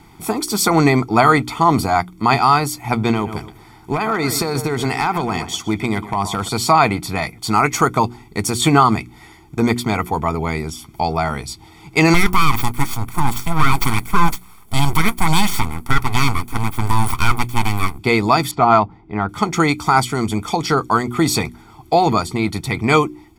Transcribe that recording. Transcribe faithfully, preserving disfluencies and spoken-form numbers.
Thanks to someone named Larry Tomczak, my eyes have been opened. Larry says there's an avalanche sweeping across our society today. It's not a trickle, it's a tsunami. The mixed metaphor, by the way, is all Larry's. In an op-ed for Christian Post, he wrote that, quote, the indoctrination and propaganda coming from those advocating a gay lifestyle in our country, classrooms, and culture are increasing. All of us need to take note